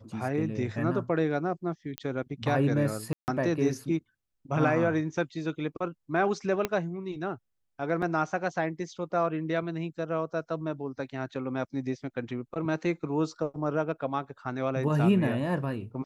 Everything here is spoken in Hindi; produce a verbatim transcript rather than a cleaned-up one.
चीज के भाई लिए, है देखना तो ना। पड़ेगा ना अपना फ्यूचर, अभी क्या भाई मैं करे, और सेम जानते हैं देश पैकेज। की हाँ भलाई और हाँ। इन सब चीजों के लिए, पर मैं उस लेवल का हूं नहीं ना। अगर मैं नासा का साइंटिस्ट होता और इंडिया में नहीं कर रहा होता, तब मैं बोलता कि हाँ चलो मैं अपने देश में कंट्रीब्यूट, पर मैं तो एक रोज कमर्रा का कमा के खाने वाला वही इंसान हूँ ना यार। यार भाई।